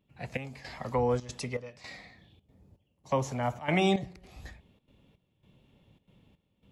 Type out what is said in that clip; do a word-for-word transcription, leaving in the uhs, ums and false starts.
I think our goal is just to get it close enough. I mean,